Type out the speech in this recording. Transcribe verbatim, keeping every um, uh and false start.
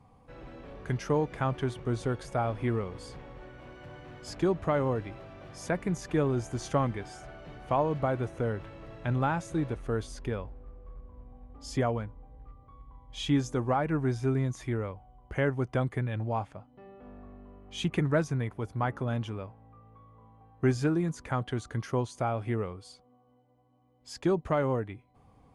Control counters Berserk-style heroes. Skill priority. Second skill is the strongest, followed by the third, and lastly the first skill. Xiaowen. She is the Rider Resilience hero, paired with Duncan and Wafa. She can resonate with Michelangelo. Resilience counters control-style heroes. Skill priority.